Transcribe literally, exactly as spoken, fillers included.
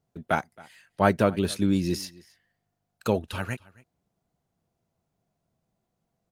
back by Douglas Luiz's goal direct.